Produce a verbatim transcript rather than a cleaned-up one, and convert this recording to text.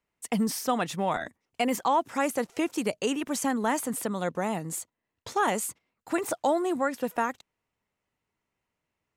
and so much more. And is all priced at fifty to eighty percent less than similar brands. Plus, Quince only works with factories